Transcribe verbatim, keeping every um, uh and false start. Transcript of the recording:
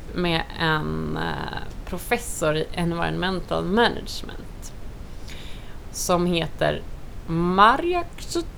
med en professor i environmental management som heter Marja